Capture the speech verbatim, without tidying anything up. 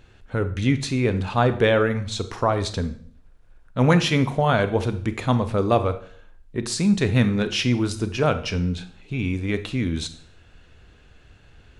Her beauty and high bearing surprised him, and when she inquired what had become of her lover, it seemed to him that she was the judge and he the accused.